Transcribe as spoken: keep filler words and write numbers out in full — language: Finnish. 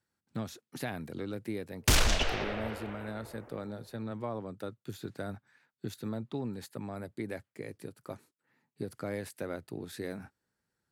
No sääntelyllä tietenkin. Sääntely on ensimmäinen asia, toinen sellainen valvonta, että pystytään pystymään tunnistamaan ne pidäkkeet, jotka, jotka estävät uusien